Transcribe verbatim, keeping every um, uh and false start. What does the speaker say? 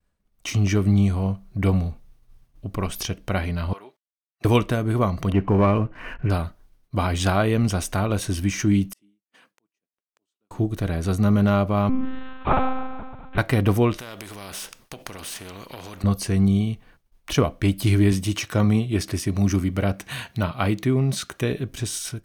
činžovního domu uprostřed Prahy nahoru. Dovolte, abych vám poděkoval za váš zájem, za stále se zvyšující počet, které zaznamenávám. Také dovolte, abych vás poprosil o hodnocení třeba pěti hvězdičkami, jestli si můžu vybrat na iTunes, které, přes